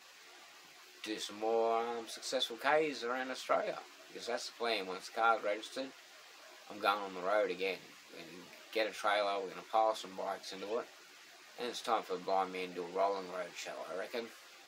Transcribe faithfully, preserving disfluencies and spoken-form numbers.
do some more um, successful Ks around Australia, because that's the plan. Once the car's registered, I'm going on the road again. We're going to get a trailer, we're going to pile some bikes into it, and it's time for Blind Man to do a rolling road show, I reckon.